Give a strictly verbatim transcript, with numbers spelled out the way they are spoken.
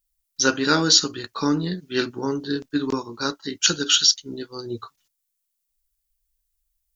Zabierały sobie konie, wielbłądy, bydło rogate i przede wszystkim niewolników.